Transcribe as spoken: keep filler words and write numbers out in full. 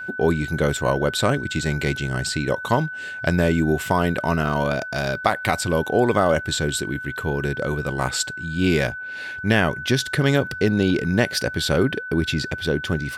or you can go to our website, which is engaging I C dot com, and there you will find on our uh, back catalogue all of our episodes that we've recorded over the last year. Now, just coming up in the next episode, which is episode twenty-four,